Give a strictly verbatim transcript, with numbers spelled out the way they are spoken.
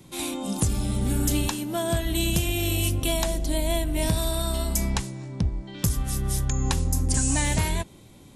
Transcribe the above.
이젠 우리 멀리 있게 되면